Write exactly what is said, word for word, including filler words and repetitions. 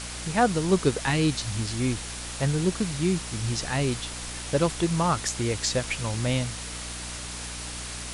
He had the look of age in his youth, and the look of youth in his age, that often marks the exceptional man.